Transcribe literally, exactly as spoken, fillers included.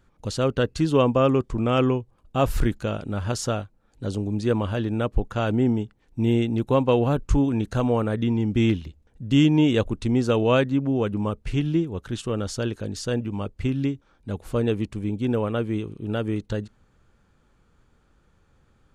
Kwa sababu tatizo ambalo tunalo Afrika, na hasa nazungumzia mahali ninapokaa mimi, ni, ni kwamba watu ni kama wana dini mbili. Dini ya kutimiza wajibu wa Jumapili, Wakristo wanasali kanisani Jumapili na kufanya vitu vingine wanavyo vinavyohitaji.